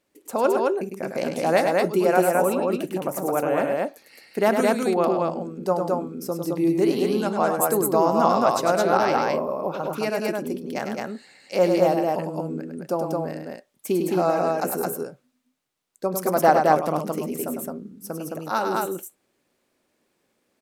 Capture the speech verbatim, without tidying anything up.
tolv, vilket kanske är enklare, och deras roll, vilket kan vara svårare. För det beror på om de, de som du bjuder in har en stor vana av att köra live och, och hantera den tekniken. Eller om de tillhör, alltså, alltså de ska vara där och prata om någonting som, som, som inte alls